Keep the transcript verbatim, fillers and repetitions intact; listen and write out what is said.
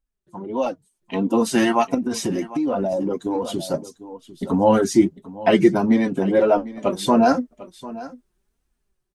igual. Entonces es bastante selectiva la, lo que vos usás. Y como vos decís, hay que también entender a la persona